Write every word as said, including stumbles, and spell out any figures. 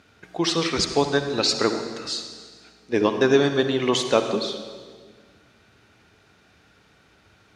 Recursos responden las preguntas. ¿De dónde deben venir los datos?